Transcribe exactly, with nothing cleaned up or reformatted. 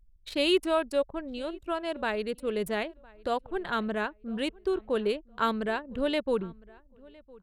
সেই জ্বর যখন নিয়ন্ত্রণের বাইরে চলে যায়, তখন আমরা মৃত্যুর কোলে আমরা ঢলে পড়ি।